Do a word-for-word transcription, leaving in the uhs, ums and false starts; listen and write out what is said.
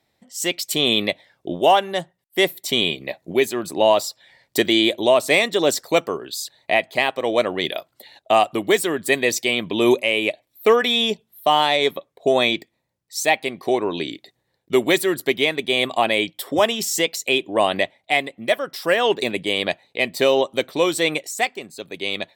sixteen, one fifteen. Wizards loss to the Los Angeles Clippers at Capital One Arena. Uh, the Wizards in this game blew a thirty-five point second quarter lead. The Wizards began the game on a twenty-six eight run and never trailed in the game until the closing seconds of the game